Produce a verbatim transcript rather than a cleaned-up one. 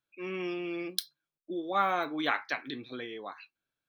อืม กูว่ากูอยากจัดริมทะเลว่ะ